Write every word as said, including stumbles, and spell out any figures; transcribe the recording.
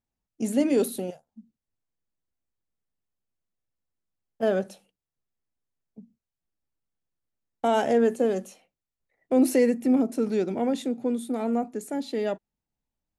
İzlemiyorsun ya. Evet. Aa, evet evet. Onu seyrettiğimi hatırlıyorum ama şimdi konusunu anlat desen şey yap.